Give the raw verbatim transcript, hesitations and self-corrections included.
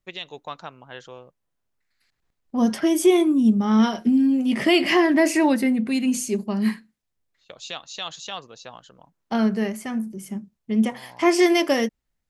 推荐给我观看吗？还是说我推荐你吗？嗯，你可以看，但是我觉得你不一定喜欢。小巷巷是巷子的巷是吗？嗯，对，巷子的巷，人家他哦，是那个